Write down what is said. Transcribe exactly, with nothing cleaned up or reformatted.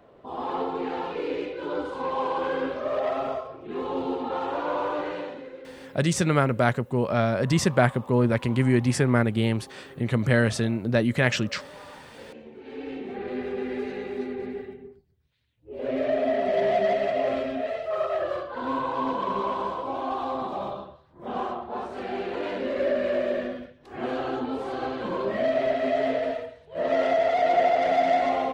A decent amount of backup goal, uh, a decent backup goalie that can give you a decent amount of games in comparison that you can actually. Tr-